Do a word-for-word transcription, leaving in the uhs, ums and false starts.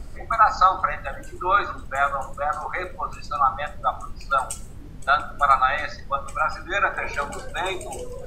recuperação frente a vinte e dois, um belo, um belo reposicionamento da produção, tanto paranaense quanto brasileira. Fechamos bem com